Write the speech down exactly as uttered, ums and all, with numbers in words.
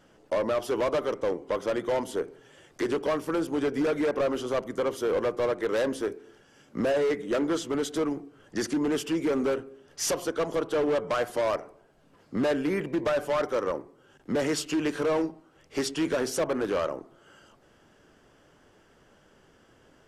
और मैं आपसे वादा करता हूं पाकिस्तानी कौम से कि जो कॉन्फिडेंस मुझे दिया गया प्राइम मिनिस्टर साहब की तरफ से और अल्लाह ताला के रहम से, मैं एक यंगेस्ट मिनिस्टर हूं जिसकी मिनिस्ट्री के अंदर सबसे कम खर्चा हुआ है बाय फार। मैं लीड भी बाय फार कर रहा हूं। मैं हिस्ट्री लिख रहा हूं, हिस्ट्री का हिस्सा बनने जा रहा हूं।